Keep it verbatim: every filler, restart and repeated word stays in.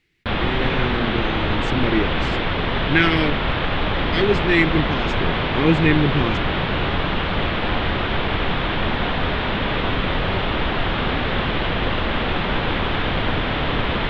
and uh, somebody else. Now, I was named imposter. I was named imposter.